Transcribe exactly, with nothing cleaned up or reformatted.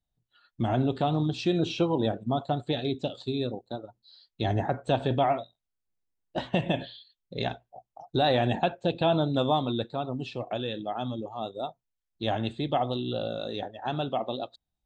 مع انه كانوا ماشيين الشغل، يعني ما كان في اي تاخير وكذا. يعني حتى في بعض يعني لا، يعني حتى كان النظام اللي كانوا مشوا عليه اللي عملوا هذا، يعني في بعض ال... يعني عمل بعض